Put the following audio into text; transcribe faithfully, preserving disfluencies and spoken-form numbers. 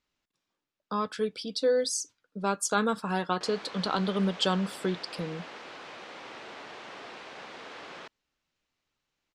Audrey Peters war zweimal verheiratet, unter anderem mit John Friedkin.